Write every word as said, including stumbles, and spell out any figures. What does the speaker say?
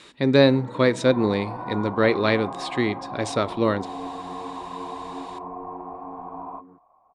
And then, quite suddenly, in the bright light of the street, I saw Florence.